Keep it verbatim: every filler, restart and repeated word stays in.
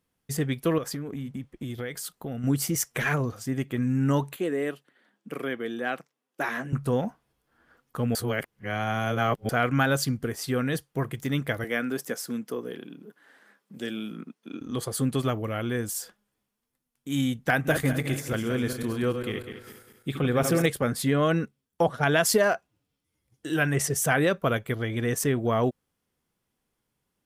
Dice Víctor así y, y, y Rex como muy ciscados, así de que no querer revelar tanto como su agada, usar malas impresiones porque tienen cargando este asunto del, del los asuntos laborales y tanta gente que salió del estudio que, híjole, va a ser una expansión, ojalá sea la necesaria para que regrese WoW